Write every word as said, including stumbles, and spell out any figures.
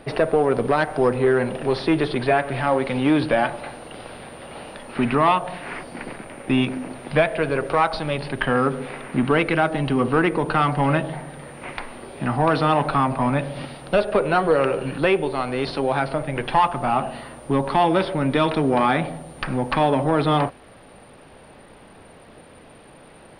Step over to the blackboard here and we'll see just exactly how we can use that. If we draw the vector that approximates the curve, we break it up into a vertical component and a horizontal component. Let's put number of labels on these so we'll have something to talk about. We'll call this one delta y, and we'll call the horizontal